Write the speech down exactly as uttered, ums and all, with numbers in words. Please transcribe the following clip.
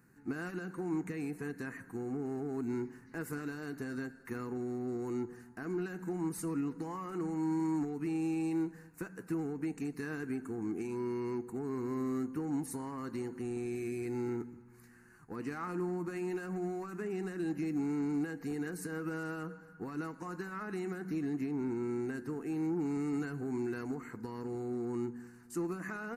ما لكم كيف تحكمون أفلا تذكرون أم لكم سلطان مبين فأتوا بكتابكم إن كنتم صادقين وجعلوا بينه وبين الجنة نسبا ولقد علمت الجنة إنهم لمحضرون سبحان